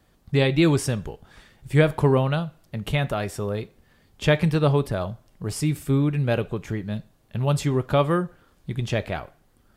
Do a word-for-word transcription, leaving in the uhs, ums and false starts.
The idea was simple. If you have corona and can't isolate, check into the hotel, receive food and medical treatment, and once you recover, you can check out.